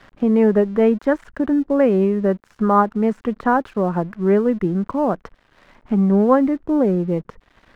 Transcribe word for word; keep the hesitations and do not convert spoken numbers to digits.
He knew that they just couldn't believe that smart Mister Turtle had really been caught, and no one did believe it.